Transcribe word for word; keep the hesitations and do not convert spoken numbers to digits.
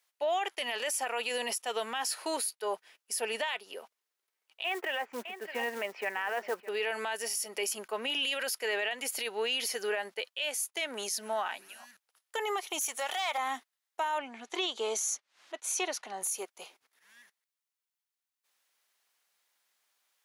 aporten al desarrollo de un Estado más justo y solidario. Entre las instituciones mencionadas se obtuvieron más de sesenta y cinco mil libros que deberán distribuirse durante este mismo año. Con imagen Isidro Herrera, Paulina Rodríguez, Noticieros Canal siete.